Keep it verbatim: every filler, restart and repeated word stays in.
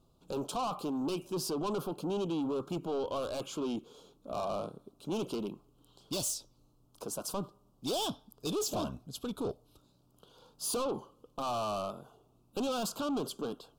and talk and make this a wonderful community where people are actually uh, communicating. Yes. Because that's fun. Yeah, it is fun. Yeah. It's pretty cool. So, uh, any last comments, Brent?